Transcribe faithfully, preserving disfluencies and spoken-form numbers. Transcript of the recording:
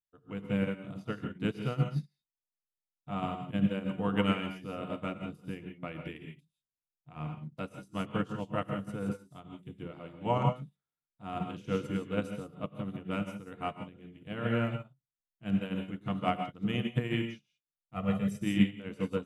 within a certain distance, um, and then organize the event listing by date. Um, that's just my personal preferences. Um, you can do it how you want. Um, it shows you a list of upcoming events that are happening in the area. And then if we come back to the main page, um, I can see there's a list